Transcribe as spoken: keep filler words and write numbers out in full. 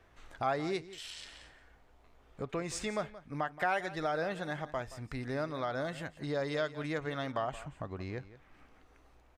Aí eu tô em cima numa carga de laranja, né, rapaz? Empilhando laranja. E aí a guria vem lá embaixo. A guria